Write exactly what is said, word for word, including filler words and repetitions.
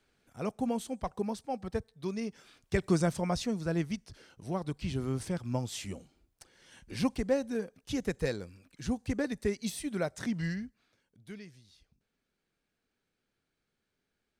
Alors commençons par le commencement, peut-être donner quelques informations et vous allez vite voir de qui je veux faire mention. Jochébed, qui était-elle? Jochébed était issue de la tribu de Lévi.